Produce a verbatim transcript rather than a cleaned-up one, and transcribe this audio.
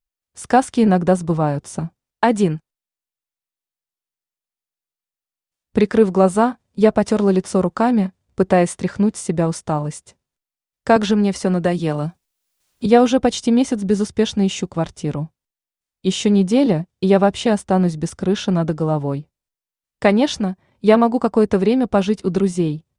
Сказки иногда сбываются. Один. Прикрыв глаза, я потерла лицо руками, пытаясь стряхнуть с себя усталость. Как же мне все надоело. Я уже почти месяц безуспешно ищу квартиру. Еще неделя, и я вообще останусь без крыши над головой. Конечно, я могу какое-то время пожить у друзей,